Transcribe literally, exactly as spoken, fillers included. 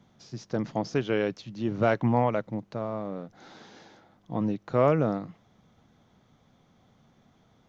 système français. J'avais étudié vaguement la compta euh, en école.